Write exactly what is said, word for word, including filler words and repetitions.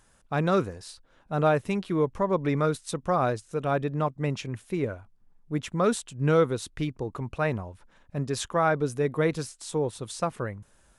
I know this, and I think you were probably most surprised that I did not mention fear, which most nervous people complain of and describe as their greatest source of suffering.